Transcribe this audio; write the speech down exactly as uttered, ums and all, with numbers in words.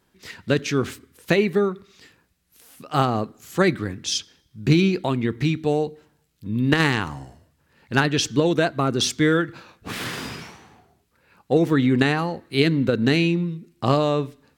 Let your favor, uh, fragrance be on your people now. And I just blow that by the Spirit over you now in the name of